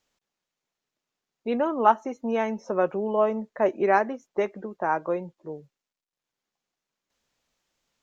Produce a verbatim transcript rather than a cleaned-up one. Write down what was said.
Ni nun lasis niajn sovaĝulojn kaj iradis dek du tagojn plu.